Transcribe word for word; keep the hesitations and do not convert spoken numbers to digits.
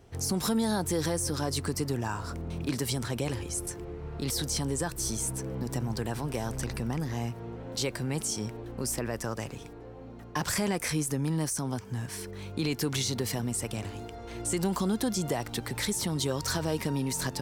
Son premier intérêt sera du côté de l'art. Il deviendra galeriste. Il soutient des artistes, notamment de l'avant-garde tels que Man Ray, Giacometti ou Salvador Dali. Après la crise de mille neuf cent vingt-neuf, il est obligé de fermer sa galerie. C'est donc en autodidacte que Christian Dior travaille comme illustrateur